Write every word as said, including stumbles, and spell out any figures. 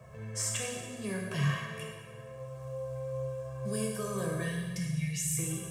Straighten your back. Wiggle around in your seat.